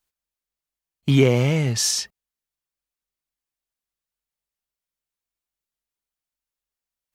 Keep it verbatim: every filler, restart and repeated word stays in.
Yes.